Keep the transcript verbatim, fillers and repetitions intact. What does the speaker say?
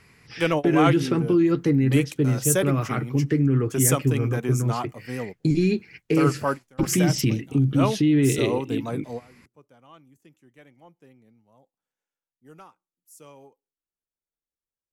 pero ellos han podido tener la experiencia de trabajar con tecnología que uno no conoce. Y es difícil, inclusive, eh,